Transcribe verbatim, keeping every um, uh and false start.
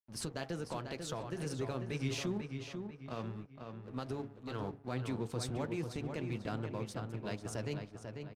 So that is the context so of this. This has become a big issue. Big issue. Um, um, Madhu, you know, why don't you go first? What do you think can be done about something like this? I think.